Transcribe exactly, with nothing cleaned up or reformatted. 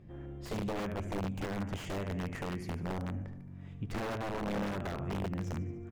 So you do everything you can to share the new truths you've learned. You tell everyone you know about veganism,